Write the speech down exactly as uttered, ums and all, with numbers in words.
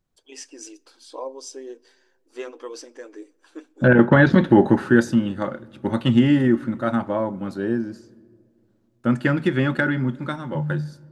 Esquisito. Só você vendo pra você entender. É, eu conheço muito pouco. Eu fui assim, ro- tipo, Rock in Rio, fui no Carnaval algumas vezes. Tanto que ano que vem eu quero ir muito no Carnaval. Faz